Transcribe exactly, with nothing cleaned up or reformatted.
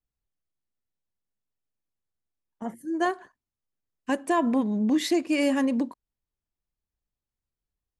Aslında hatta bu bu şekil hani bu